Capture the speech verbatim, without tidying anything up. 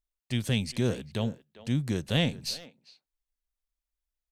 do things good. Don't do good things.